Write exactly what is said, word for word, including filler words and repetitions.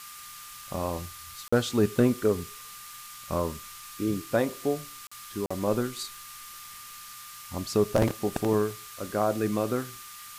Uh, especially think of, of being thankful to our mothers. I'm so thankful for a godly mother